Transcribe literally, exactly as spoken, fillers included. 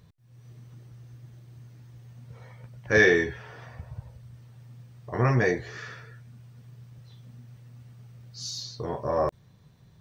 Hey, I'm gonna make so uh